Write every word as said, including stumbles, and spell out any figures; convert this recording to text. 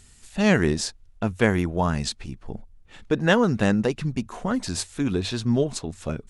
Fairies are very wise people, but now and then they can be quite as foolish as mortal folk.